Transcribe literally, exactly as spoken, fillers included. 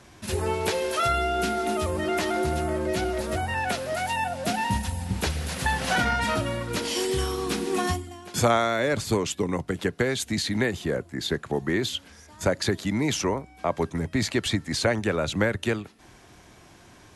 Θα έρθω στον ΟΠΕΚΕΠΕ στη συνέχεια της εκπομπής. Θα ξεκινήσω από την επίσκεψη της Άγγελας Μέρκελ